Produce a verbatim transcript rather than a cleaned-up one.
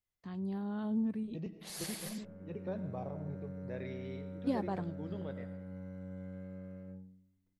Tanya ngeri. Jadi jadi jadi kalian bareng gitu dari itu Iya, dari kaki bareng. gunung kan ya?